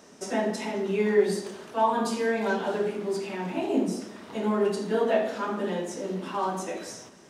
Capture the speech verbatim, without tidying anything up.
Spent ten years volunteering on other people's campaigns in order to build that confidence in politics.